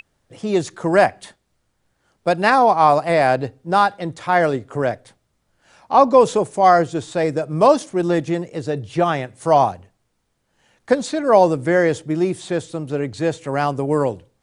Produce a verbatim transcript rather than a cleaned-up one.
he is correct. But now I'll add, not entirely correct. I'll go so far as to say that most religion is a giant fraud. Consider all the various belief systems that exist around the world.